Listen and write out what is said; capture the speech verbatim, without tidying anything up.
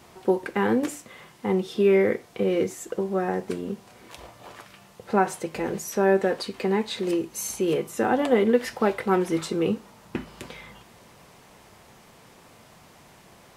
book ends, and here is where the plastic ends, so that you can actually see it. So I don't know, it looks quite clumsy to me.